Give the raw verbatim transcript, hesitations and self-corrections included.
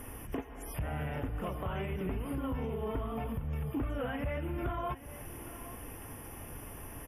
แสบเข้าไปถึงลวงเมื่อเห็นน้อง